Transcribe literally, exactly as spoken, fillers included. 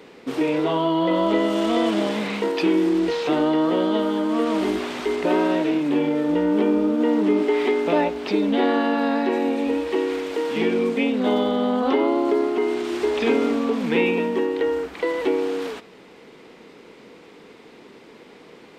belong to somebody new, but tonight you belong to me.